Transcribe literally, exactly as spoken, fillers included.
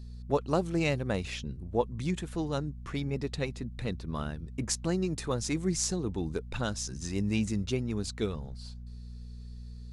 What lovely animation, what beautiful unpremeditated pantomime, explaining to us every syllable that passes in these ingenuous girls.